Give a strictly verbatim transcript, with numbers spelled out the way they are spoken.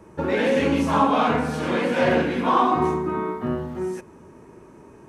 Les émissions volent sur les ailes du monde.